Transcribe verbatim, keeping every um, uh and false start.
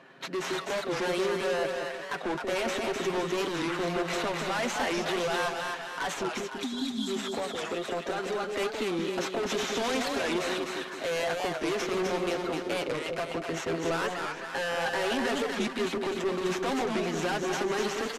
desses corpos ainda acontece, o corpo de bombeiros informou que só vai sair de lá assim que todos os corpos forem encontrados ou até que as condições para isso é, aconteçam. No momento é, é o que está acontecendo lá. Ah, ainda as equipes do Corpo de Bombeiros estão mobilizadas, são mais de cento